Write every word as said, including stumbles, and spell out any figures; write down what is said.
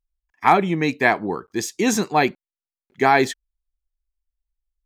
How do you make that work? This isn't like guys